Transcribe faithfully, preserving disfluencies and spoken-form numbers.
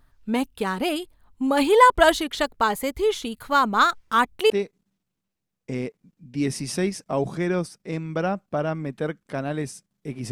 મેં ક્યારેય મહિલા પ્રશિક્ષક પાસેથી શીખવામાં આટલી Eh, dieciséis agujeros hembra para meter canales x L.